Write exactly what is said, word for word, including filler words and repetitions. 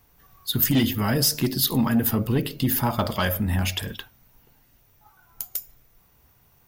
Soviel ich weiß, geht es um eine Fabrik, die Fahrradreifen herstellt.